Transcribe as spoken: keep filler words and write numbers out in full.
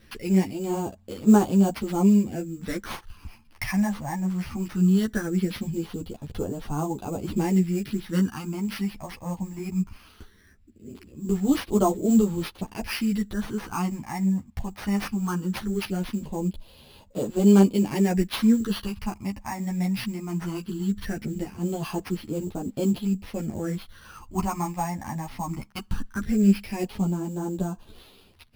enger, enger, immer enger zusammen ähm, wächst, kann das sein, dass es funktioniert. Da habe ich jetzt noch nicht so die aktuelle Erfahrung. Aber ich meine wirklich, wenn ein Mensch sich aus eurem Leben bewusst oder auch unbewusst verabschiedet, das ist ein, ein Prozess, wo man ins Loslassen kommt. Äh, wenn man in einer Beziehung gesteckt hat mit einem Menschen, den man sehr geliebt hat und der andere hat sich irgendwann entliebt von euch oder man war in einer Form der Abhängigkeit voneinander,